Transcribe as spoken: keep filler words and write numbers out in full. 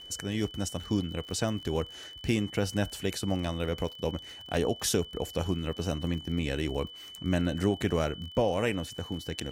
ska den ju upp nästan hundra procent i år. Pinterest, Netflix och många andra vi har pratat om är ju också upp ofta hundra procent om inte mer i år. Men Roku då är bara inom citationstecken